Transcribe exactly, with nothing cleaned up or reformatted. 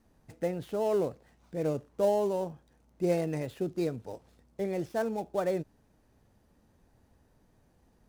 estén solos, pero todo tiene su tiempo. En el Salmo cuarenta,